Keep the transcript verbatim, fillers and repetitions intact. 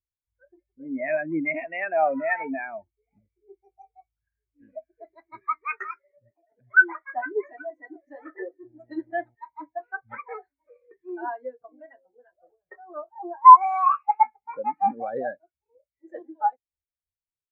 Nó nhẹ làm gì né né đâu, né đường nào. Tỉnh tỉnh tỉnh tỉnh. Ờ giờ cũng cái nào cũng cái nào cũng. Tỉnh như vậy rồi.